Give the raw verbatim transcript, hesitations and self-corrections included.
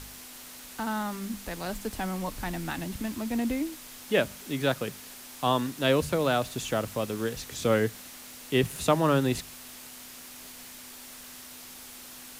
Um, they let us determine what kind of management we're going to do? Yeah, exactly. Um, they also allow us to stratify the risk. So if someone only